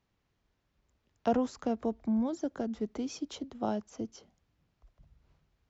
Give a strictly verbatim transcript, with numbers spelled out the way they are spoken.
русская поп музыка две тысячи двадцать